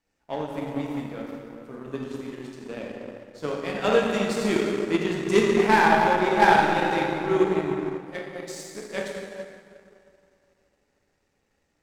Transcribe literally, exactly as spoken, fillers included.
All the things we think of for religious leaders today. So, and other things too. They just didn't have what we have, and yet they grew in ex- ex-